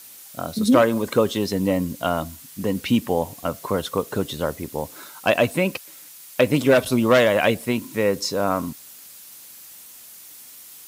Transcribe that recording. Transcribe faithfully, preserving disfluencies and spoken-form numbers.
Uh, so mm-hmm. starting with coaches and then uh, then people, of course, co- coaches are people. I, I think I think you're absolutely right. I, I think that um,